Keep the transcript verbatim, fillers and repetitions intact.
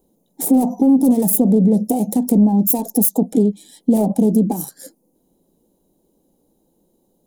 Fu appunto nella sua biblioteca che Mozart scoprì le opere di Bach.